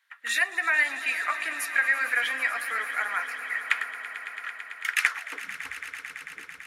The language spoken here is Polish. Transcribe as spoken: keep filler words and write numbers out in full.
Rzędy maleńkich okien sprawiały wrażenie otworów armatnych.